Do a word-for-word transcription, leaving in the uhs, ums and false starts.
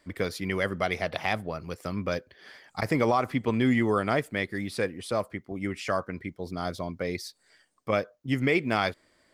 because you knew everybody had to have one with them. But I think a lot of people knew you were a knife maker. You said it yourself, people, you would sharpen people's knives on base, but you've made knives